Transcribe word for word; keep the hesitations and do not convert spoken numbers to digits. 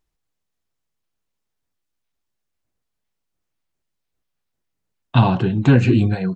啊，对你这是应该有